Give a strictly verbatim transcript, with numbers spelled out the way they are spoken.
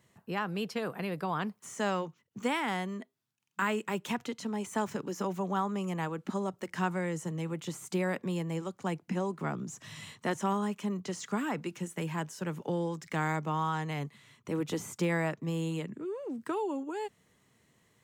Yeah, me too. Anyway, go on. So then I, I kept it to myself. It was overwhelming, and I would pull up the covers and they would just stare at me, and they looked like pilgrims. That's all I can describe, because they had sort of old garb on and they would just stare at me and, ooh, go away.